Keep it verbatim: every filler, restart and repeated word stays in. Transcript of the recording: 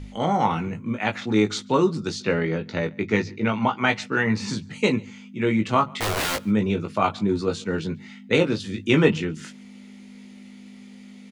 on actually explodes the stereotype because, you know, my, my experience has been, you know, you talk to many of the Fox News listeners and they have this image of